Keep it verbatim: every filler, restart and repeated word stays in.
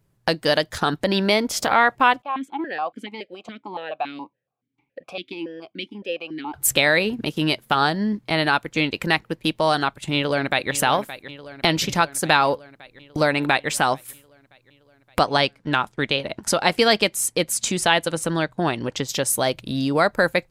a good accompaniment to our podcast. I don't know, because I feel like we talk a lot about taking, making dating not scary, making it fun, and an opportunity to connect with people, an opportunity to learn about yourself. And she talks about learning about yourself, but like not through dating. So I feel like it's it's two sides of a similar coin, which is just like, you are perfect